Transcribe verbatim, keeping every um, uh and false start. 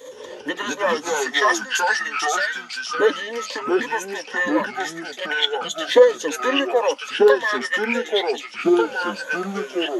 Не признаете надійність медійного спостерігання. Встречається стильний короб.